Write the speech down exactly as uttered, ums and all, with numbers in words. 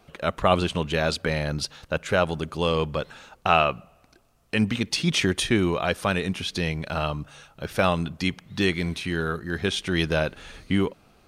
improvisational jazz bands that travel the globe. But uh, and being a teacher too, I find it interesting. Um, I found a deep dig into your your history that you